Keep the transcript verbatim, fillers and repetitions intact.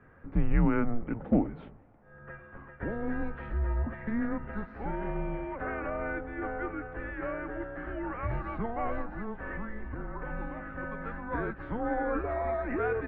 the U N employs. Won't you hear the same? Oh, had I the ability, I would pour out of songs of freedom. That's all I ever